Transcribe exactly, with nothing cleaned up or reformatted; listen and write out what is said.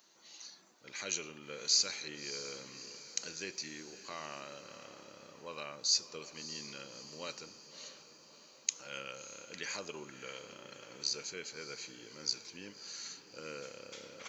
الحجر الصحي الذاتي وقع وضع ستة وثمانين مواطن اللي حضروا الزفاف هذا في منزل تميم.